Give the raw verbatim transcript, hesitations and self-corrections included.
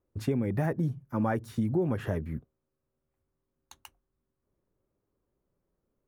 ce mai daɗi a maki goma sha biyu.